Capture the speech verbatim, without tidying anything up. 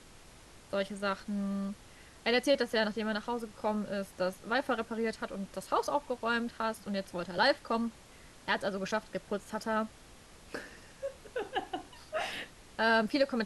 solche Sachen. Er erzählt, dass er, nachdem er nach Hause gekommen ist, das Wi-Fi repariert hat und das Haus aufgeräumt hat und jetzt wollte er live kommen. Er hat es also geschafft, geputzt hat er. ähm, viele Kommentare